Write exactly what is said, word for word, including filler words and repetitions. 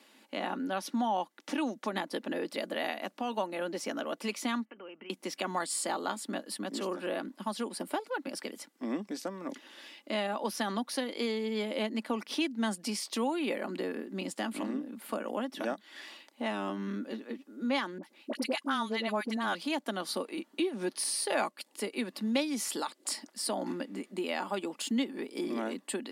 eh, några smakprov på den här typen av utredare ett par gånger under senare år. Till exempel då i brittiska Marcella som jag, som jag tror eh, Hans Rosenfeldt har varit med och skrivit. Mm, det stämmer nog. Eh, och sen också i eh, Nicole Kidmans Destroyer, om du minns den från mm. förra året tror jag. Ja. Um, men jag tycker aldrig det har varit i närheten av så utsökt, utmejslat som det har gjorts nu i True